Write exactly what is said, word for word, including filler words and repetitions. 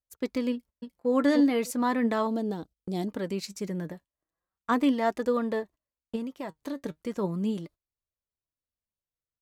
ഹോസ്പിറ്റലിൽ കൂടുതൽ നഴ്സുമാരുണ്ടാവുമെന്നാ ഞാൻ പ്രതീക്ഷിച്ചിരുന്നത്. അതില്ലാത്തതുകൊണ്ട് എനിക്ക് അത്ര തൃപ്തി തോന്നിയില്ല.